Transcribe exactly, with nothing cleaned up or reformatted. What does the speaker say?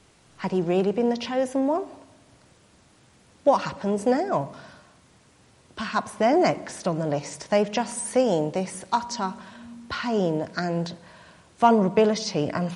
Had he really been the chosen one? What happens now? Perhaps they're next on the list. They've just seen this utter pain and vulnerability and